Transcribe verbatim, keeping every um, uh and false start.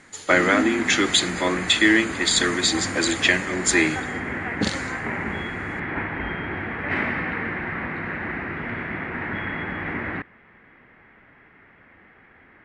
by rallying troops and volunteering his services as a general's aide.